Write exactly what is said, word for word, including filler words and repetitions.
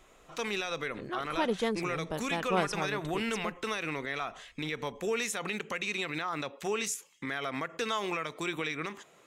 இல்லாத போயிடும். அதனால உங்களோட குறிக்கோள் மட்டும் மாதிரி ஒன்று மட்டும்தான் இருக்கணும். ஓகேங்களா? நீங்கள் இப்போ போலீஸ் அப்படின்ட்டு படிக்கிறீங்க அப்படின்னா அந்த போலீஸ் மேலே மட்டும்தான் உங்களோட குறிக்கோள் இருக்கணும்.